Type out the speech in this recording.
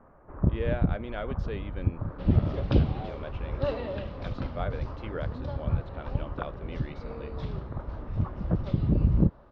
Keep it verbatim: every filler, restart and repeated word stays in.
Yeah, I mean, I would say even, uh, you know, mentioning M C five, I think T-Rex is one that's kind of jumped out to me recently.